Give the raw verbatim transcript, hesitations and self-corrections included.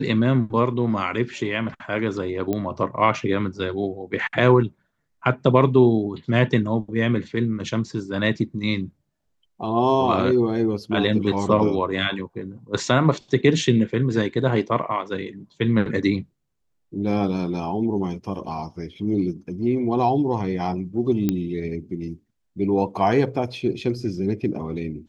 إمام برضو ما عرفش يعمل حاجة زي أبوه، ما طرقعش جامد زي أبوه، هو بيحاول. حتى برضو سمعت إن هو بيعمل فيلم شمس الزناتي اتنين، اه، ايوه ايوه، سمعت وحاليا الحوار ده. بيتصور يعني وكده، بس أنا ما افتكرش إن فيلم زي كده هيطرقع زي الفيلم القديم. لا لا لا، عمره ما هيطرقع زي الفيلم القديم، ولا عمره هيعالجوه بال... بال... بالواقعية بتاعت ش- شمس الزناتي الأولاني.